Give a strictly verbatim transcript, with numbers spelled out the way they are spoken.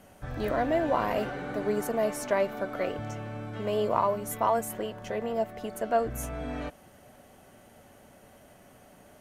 You are my why, the reason I strive for great. May you always fall asleep dreaming of pizza boats,